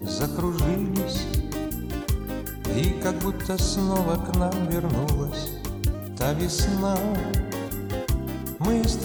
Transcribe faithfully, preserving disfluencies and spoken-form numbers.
закружились, и как будто снова к нам вернулась та весна. Мы